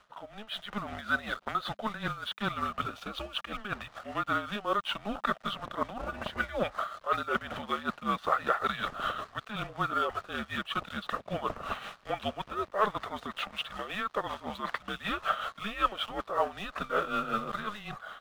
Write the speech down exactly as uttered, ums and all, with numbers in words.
نمشي نجيب لهم ميزانيه. الناس الكل هي الاشكال بالاساس هو اشكال مادي، وبعد هذه ما راتش النور. كانت تنجم ترى نور ما نمشي باليوم على لاعبين فضائيات صحيه حرجه. وبالتالي المبادره مثل هذه مشات رئيس الحكومه منذ مده، تعرضت على وزاره الشؤون الاجتماعيه، تعرضت على وزاره الماليه، اللي هي مشروع تعاونيه الرياضيين.